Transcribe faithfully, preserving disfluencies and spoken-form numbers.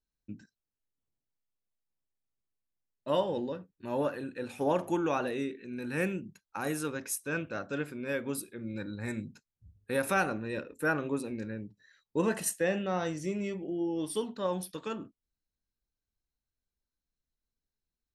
انت- اه والله، ما هو ال- الحوار كله على ايه؟ ان الهند عايزه باكستان تعترف ان هي جزء من الهند. هي فعلا هي فعلا جزء من الهند، وباكستان عايزين يبقوا سلطه مستقله.